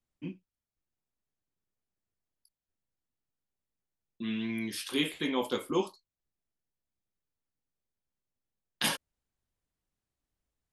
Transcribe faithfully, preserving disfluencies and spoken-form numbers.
Hm, Sträfling auf der Flucht.